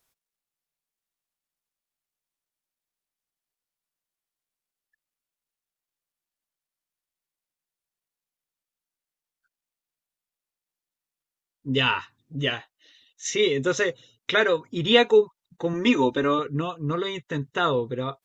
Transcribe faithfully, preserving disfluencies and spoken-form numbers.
Ya, ya. Sí, entonces, claro, iría co- conmigo, pero no, no lo he intentado, pero